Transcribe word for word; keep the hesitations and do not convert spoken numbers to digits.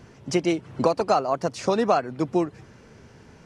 যেটি গতকাল অর্থাৎ শনিবার দুপুর